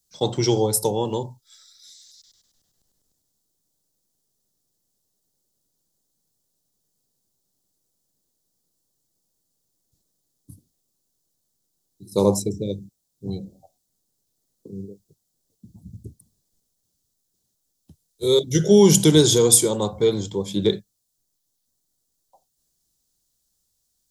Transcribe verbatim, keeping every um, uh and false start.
Prends toujours au restaurant, non? Salade, c'est ça. Oui. Euh, du coup, je te laisse, j'ai reçu un appel, je dois filer.